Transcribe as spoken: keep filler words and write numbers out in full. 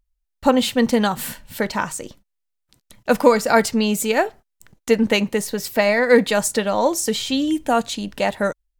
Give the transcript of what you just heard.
punishment enough for Tassie. Of course, Artemisia didn't think this was fair or just at all, so she thought she'd get her